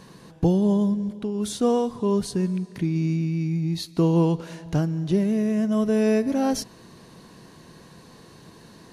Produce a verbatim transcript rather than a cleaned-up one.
Pon tus ojos en Cristo, tan lleno de gracia.